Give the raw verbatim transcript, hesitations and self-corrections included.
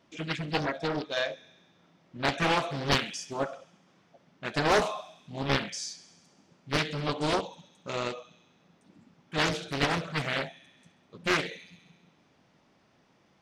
Distribution का method होता है method of moments. What? Method of moments. ये तुम लोग को ट्वेल्थ इलेवेंथ में है. ओके,